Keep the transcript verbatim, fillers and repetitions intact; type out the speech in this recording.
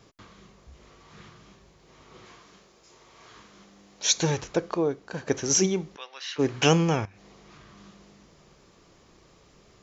Что это такое? Как это? Заебалось. Ой, да на!